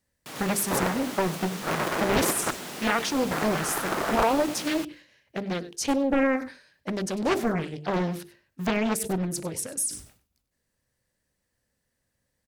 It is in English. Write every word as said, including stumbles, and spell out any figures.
criticism of the voice, the actual voice, the quality and the timbre and the delivery of various women's voices.